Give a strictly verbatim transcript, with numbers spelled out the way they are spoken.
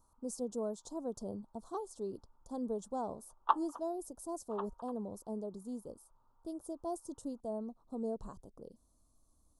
Mister George Cheverton of High Street, Tunbridge Wells, who is very successful with animals and their diseases, thinks it best to treat them homeopathically.